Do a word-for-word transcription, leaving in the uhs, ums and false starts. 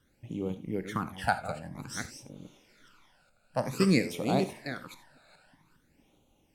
You're you're trying to cut. But the thing is, right?